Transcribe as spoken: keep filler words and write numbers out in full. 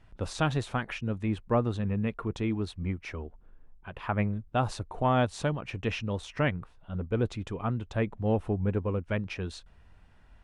The satisfaction of these brothers in iniquity was mutual, at having thus acquired so much additional strength and ability to undertake more formidable adventures.